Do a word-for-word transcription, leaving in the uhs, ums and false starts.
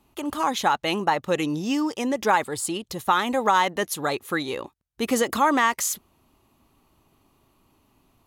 in car shopping by putting you in the driver's seat to find a ride that's right for you. Because at CarMax...